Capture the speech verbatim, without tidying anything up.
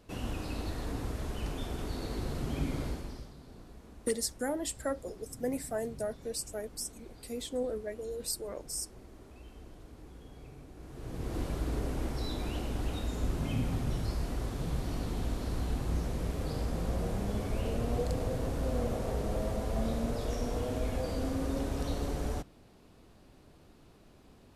It is brownish-purple with many fine darker stripes and occasional irregular swirls.